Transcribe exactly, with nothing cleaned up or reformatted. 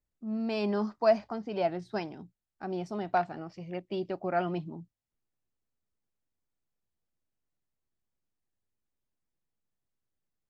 menos puedes conciliar el sueño. A mí eso me pasa, no sé si a ti te ocurra lo mismo.